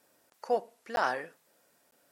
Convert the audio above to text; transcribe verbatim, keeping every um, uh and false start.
kopplar